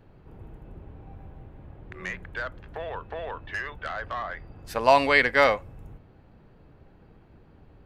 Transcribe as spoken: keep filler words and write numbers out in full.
Make depth four four two, dive I. It's a long way to go.